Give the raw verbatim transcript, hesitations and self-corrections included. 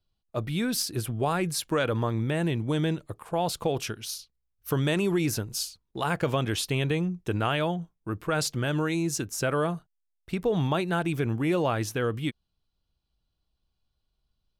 Abuse is widespread among men and women across cultures. For many reasons, lack of understanding, denial, repressed memories, et cetera, people might not even realize they're abused.